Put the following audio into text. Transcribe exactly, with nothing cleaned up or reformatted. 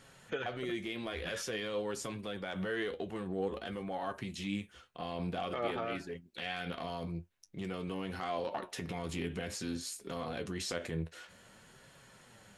having a game like S A O or something like that, very open world M M O R P G, um, that would be uh-huh. amazing. And um, you know, knowing how our technology advances uh, every second.